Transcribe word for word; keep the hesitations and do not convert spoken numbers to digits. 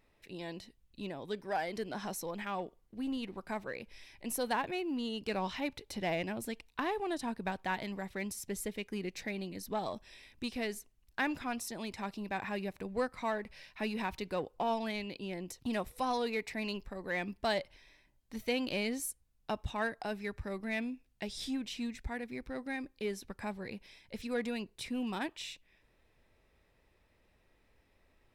and, you know, the grind and the hustle and how we need recovery. And so that made me get all hyped today. And I was like, I want to talk about that in reference specifically to training as well, because I'm constantly talking about how you have to work hard, how you have to go all in and, you know, follow your training program. But the thing is, a part of your program, a huge, huge part of your program is recovery. If you are doing too much,